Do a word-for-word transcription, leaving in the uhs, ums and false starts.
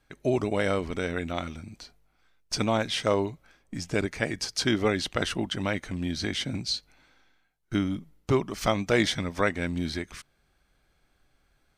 all the way over there in Ireland. Tonight's show is dedicated to two very special Jamaican musicians who built the foundation of reggae music.